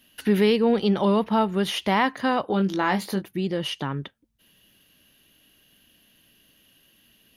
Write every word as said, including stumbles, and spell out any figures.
Die Bewegung in Europa wird stärker und leistet Widerstand.